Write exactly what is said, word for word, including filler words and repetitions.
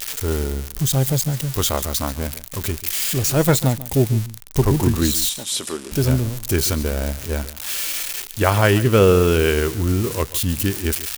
Øh, på Sci-Fi Snak, ja. På Sci-Fi Snak, ja. Okay. Eller Sci-Fi Snak-gruppen på, på Goodreads. Goodreads. Ja, selvfølgelig. Det er sådan, ja, det er. Det er sådan, det er, ja. Jeg har ikke været øh, ude og kigge efter